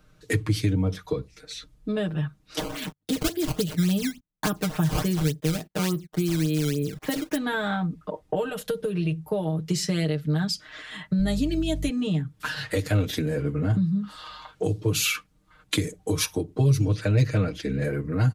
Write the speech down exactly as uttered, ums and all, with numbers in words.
επιχειρηματικότητας. Βέβαια. Και κάποια στιγμή αποφασίζετε ότι θέλετε να όλο αυτό το υλικό της έρευνας να γίνει μια ταινία. Έκανα την έρευνα, mm-hmm. όπως και ο σκοπός μου όταν έκανα την έρευνα